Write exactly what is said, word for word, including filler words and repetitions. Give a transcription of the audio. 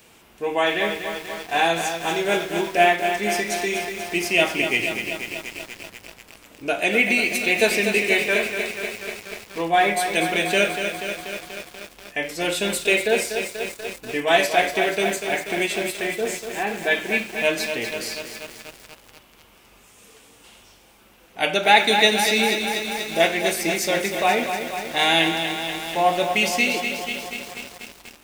provided as Honeywell BlueTag three sixty P C application. The L E D status indicator provides temperature, exertion status, device activitance activation status, and battery health status. At the back you can see that it is C certified, and for the P C